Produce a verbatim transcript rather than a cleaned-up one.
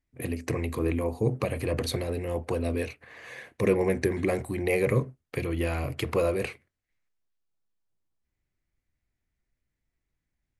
electrónico del ojo para que la persona de nuevo pueda ver por el momento en blanco y negro, pero ya que pueda ver.